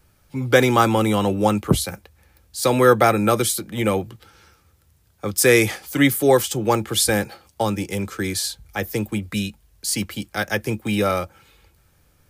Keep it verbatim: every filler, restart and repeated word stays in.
betting my money on a one percent. Somewhere about another, you know, I would say three-fourths to one percent on the increase. I think we beat C P. I, I think we uh,